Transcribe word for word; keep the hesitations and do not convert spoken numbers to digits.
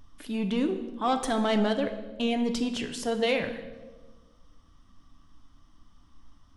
If you do, I'll tell my mother and the teacher, so there.